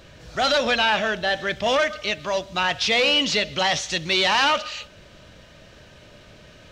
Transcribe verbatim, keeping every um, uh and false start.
Brother, when I heard that report, it broke my chains, it blasted me out.